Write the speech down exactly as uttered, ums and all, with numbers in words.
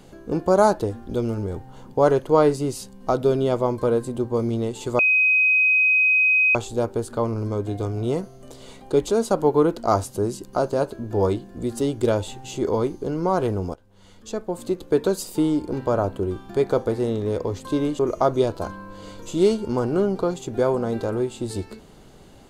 Împărate, domnul meu, oare tu ai zis, Adonia va împărăți după mine și va ședea pe scaunul meu de domnie? Că cel s-a pogorât astăzi, a tăiat boi, viței grași și oi în mare număr și a poftit pe toți fiii împăratului, pe căpetenile oștirii și Abiatar. Și ei mănâncă și beau înaintea lui și zic: